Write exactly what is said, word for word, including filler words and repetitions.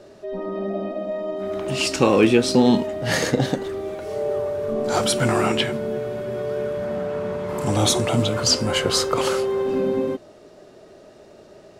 Ich trauriger Sohn. Hab's been around you. Although sometimes I get some issues.